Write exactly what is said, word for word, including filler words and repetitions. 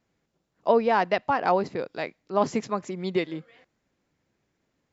oh ya that part I always failed like lost six marks immediately